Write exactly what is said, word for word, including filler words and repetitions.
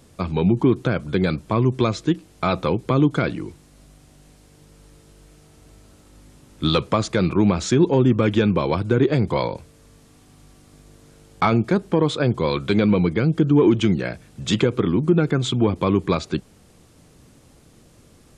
Memukul tap dengan palu plastik atau palu kayu. Lepaskan rumah sil oli bagian bawah dari engkol. Angkat poros engkol dengan memegang kedua ujungnya. Jika perlu, gunakan sebuah palu plastik.